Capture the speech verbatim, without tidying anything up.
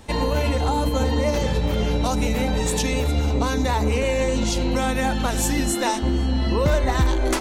Walking in the street, underage, brother, my sister, hola.